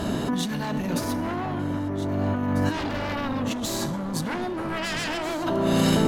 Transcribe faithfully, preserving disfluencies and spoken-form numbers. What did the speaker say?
je l'aperçois, alors je sens un bras